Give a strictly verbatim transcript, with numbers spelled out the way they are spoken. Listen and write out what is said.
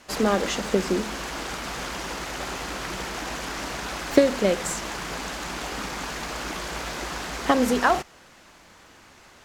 Das Magische für sie. Philplex. Haben Sie auch